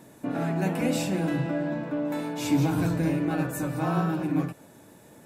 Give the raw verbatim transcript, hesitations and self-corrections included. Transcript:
לגשר, שבעה חטאים על הצוואר, אני מגיע